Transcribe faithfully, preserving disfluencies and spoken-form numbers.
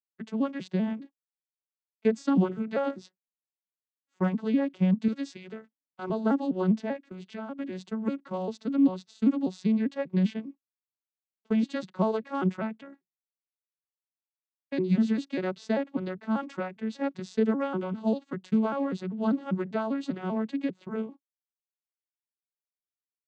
to understand. It's someone who does. Frankly, I can't do this either. I'm a level one tech whose job it is to route calls to the most suitable senior technician. Please just call a contractor. And users get upset when their contractors have to sit around on hold for two hours at one hundred dollars an hour to get through.